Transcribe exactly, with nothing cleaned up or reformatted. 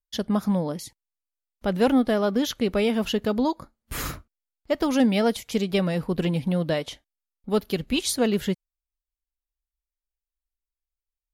отмахнулась. Подвернутая лодыжка и поехавший каблук? Пф, это уже мелочь в череде моих утренних неудач. Вот кирпич, сваливший